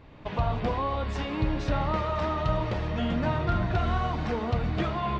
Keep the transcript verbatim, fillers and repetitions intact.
把我紧张，你那么好，我又